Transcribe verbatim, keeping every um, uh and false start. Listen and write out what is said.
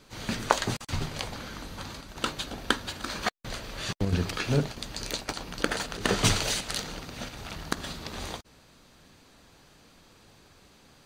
les plats.